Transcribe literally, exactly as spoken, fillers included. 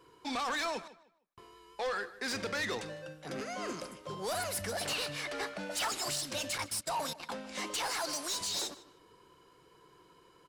Mario? Or is it the bagel? Mmm, the worm's good. Tell Yoshi bedtime story now. Tell how Luigi...